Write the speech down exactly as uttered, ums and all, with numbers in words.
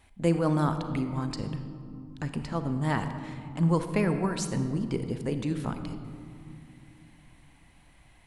They will not be wanted. I can tell them that, and will fare worse than we did if they do find it.